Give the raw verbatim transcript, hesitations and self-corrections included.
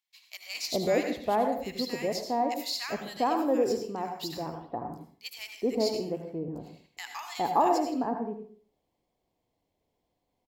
En deze spiders bezoeken websites en verzamelen de informatie die daarop staan. Dit heet indexeren. Er alle informatie die